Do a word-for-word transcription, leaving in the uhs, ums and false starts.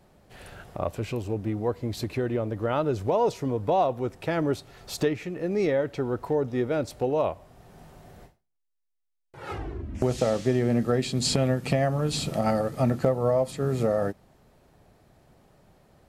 Uh, officials will be working security on the ground as well as from above with cameras stationed in the air to record the events below. With our Video Integration Center cameras, our undercover officers are